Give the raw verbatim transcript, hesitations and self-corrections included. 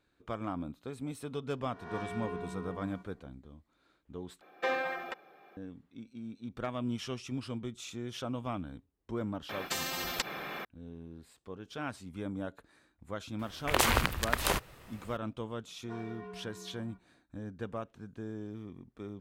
Parlament to jest miejsce do debaty, do rozmowy, do zadawania pytań, do, do ust... I, i, I prawa mniejszości muszą być szanowane. Byłem marszałkiem spory czas i wiem, jak właśnie marszałek musi dbać i gwarantować przestrzeń debaty